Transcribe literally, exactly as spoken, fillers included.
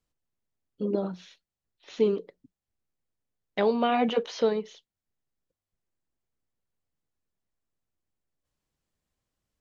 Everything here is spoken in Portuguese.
Nossa, sim, é um mar de opções.